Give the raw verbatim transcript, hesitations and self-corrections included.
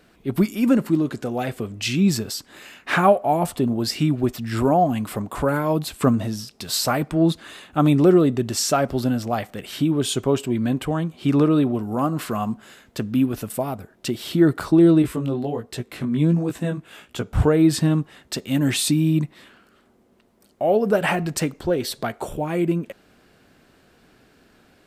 If we, even if we look at the life of Jesus, how often was he withdrawing from crowds, from his disciples? I mean, literally the disciples in his life that he was supposed to be mentoring, he literally would run from to be with the Father, to hear clearly from the Lord, to commune with him, to praise him, to intercede. All of that had to take place by quieting